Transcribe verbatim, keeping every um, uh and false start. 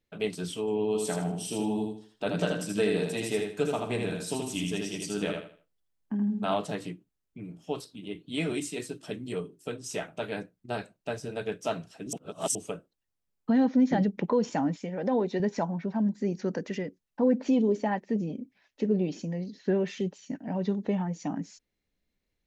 面子书、小红书等等之类的这些各方面的收集这些资料，嗯然后再去，嗯，或者也也有一些是朋友分享，大概那但是那个占很少的部分。朋友分享就不够详细，是吧？但我觉得小红书他们自己做的，就是他会记录下自己这个旅行的所有事情，然后就非常详细。